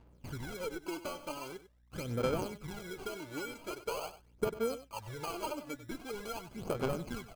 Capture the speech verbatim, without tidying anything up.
श्रीहरिकोटा काय Chandrayaan through mission होईल करता त्यात अभिमानाला जगदीश येणे आमची सगळ्यांची